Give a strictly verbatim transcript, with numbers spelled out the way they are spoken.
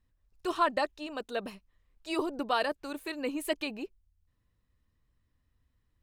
ਤੁਹਾਡਾ ਕੀ ਮਤਲਬ ਹੈ? ਕੀ ਉਹ ਦੁਬਾਰਾ ਤੁਰ ਫਿਰ ਨਹੀਂ ਸਕੇਗੀ?